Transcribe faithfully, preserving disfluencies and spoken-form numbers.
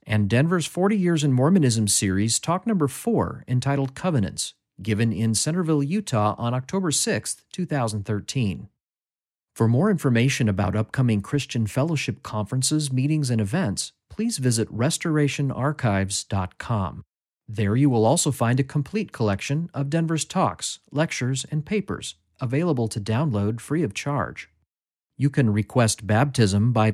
and Denver's forty Years in Mormonism series, talk number four, entitled Covenants, given in Centerville, Utah on October sixth, two thousand thirteen. For more information about upcoming Christian Fellowship conferences, meetings, and events, please visit restoration archives dot com. There you will also find a complete collection of Denver's talks, lectures, and papers, available to download free of charge. You can request baptism by